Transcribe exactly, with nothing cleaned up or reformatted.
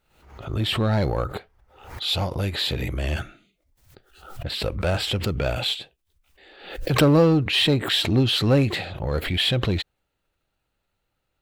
At least where I work. Salt Lake City, man. It's the best of the best. If the load shakes loose late, or if you simply